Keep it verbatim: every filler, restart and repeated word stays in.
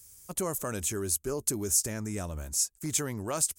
Outdoor furniture is built to withstand the elements, featuring rust